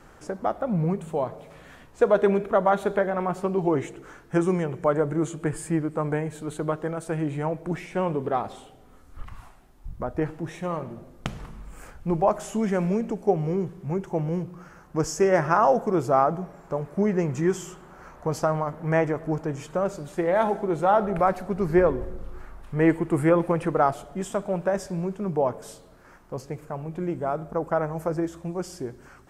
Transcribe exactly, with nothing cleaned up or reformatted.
Você bata muito forte. Se você bater muito para baixo, você pega na maçã do rosto. Resumindo, pode abrir o supercílio também, se você bater nessa região, puxando o braço. Bater puxando. No boxe sujo é muito comum, muito comum, você errar o cruzado, então cuidem disso. Quando sai uma média curta distância, você erra o cruzado e bate o cotovelo. Meio cotovelo com o antebraço. Isso acontece muito no boxe. Então você tem que ficar muito ligado para o cara não fazer isso com você.